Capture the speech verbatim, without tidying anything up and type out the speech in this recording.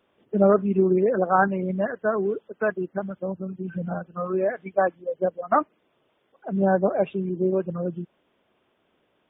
ကျွန်တော်တို့ပြည်သူတွေအလကားနေနေအသက်အသက်တွေထပ်မဆုံးဆုံးပြီးနေတာကျွန်တော်တို့ရဲ့အဓိကကြီးအချက်ပေါ့နော်အများဆုံး action ယူဖို့ကျွန်တော်တို့